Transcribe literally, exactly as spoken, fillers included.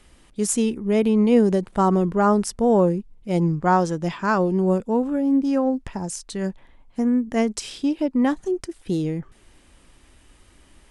You see, Reddy knew that Farmer Brown's boy and Browser the Hound were over in the Old Pasture, and that he had nothing to fear.